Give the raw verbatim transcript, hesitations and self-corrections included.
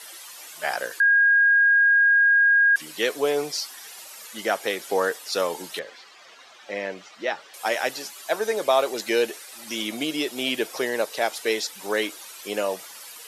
matter. If you get wins, you got paid for it, so who cares? And yeah, I, I just, everything about it was good. The immediate need of clearing up cap space, great. You know,